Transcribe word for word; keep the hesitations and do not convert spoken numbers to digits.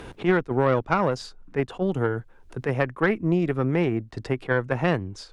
Here at the royal palace, they told her that they had great need of a maid to take care of the hens.